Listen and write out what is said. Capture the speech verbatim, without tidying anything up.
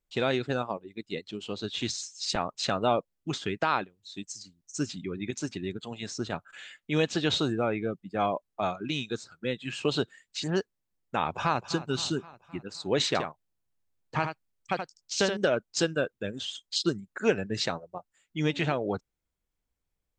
提到一个非常好的一个点，就是说是去想想到不随大流，随自己自己有一个自己的一个中心思想，因为这就涉及到一个比较呃另一个层面，就是说是其实哪怕真的是你的所想，它它真的真的能是你个人的想的吗？因为就像我